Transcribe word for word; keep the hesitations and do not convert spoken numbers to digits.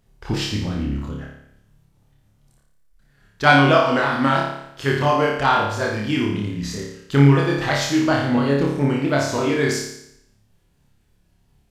پشتیبانی میکنه. جلال آل احمد کتاب غرب زدگی رو می‌نویسه که مورد تشویق و حمایت خمینی و سایر